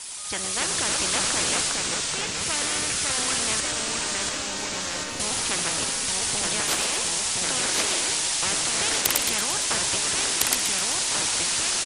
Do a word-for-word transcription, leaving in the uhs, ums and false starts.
चंदन का तिलक तिलक पूजा में जरूर अर्पित जरूर अर्पित